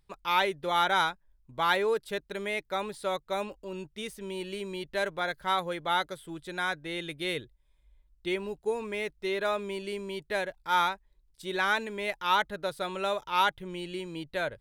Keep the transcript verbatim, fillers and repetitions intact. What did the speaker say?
एम.आइ द्वारा बायो क्षेत्रमे कम सँ कम उनतीस मिलीमीटर बरखा होयबाक सूचना देल गेल, टेमुकोमे तेरह मिलीमीटर आ चिलानमे आठ दशमलव आठ मिलीमीटर।